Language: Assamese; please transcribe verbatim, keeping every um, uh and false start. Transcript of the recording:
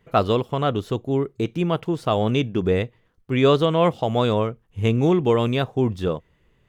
কাজল সনা দুচকুৰ এটি মাথো চাৱনিত ডুবে প্ৰিয়জনৰ সময়ৰ হেঙুল বৰণীয়া সূৰ্য্য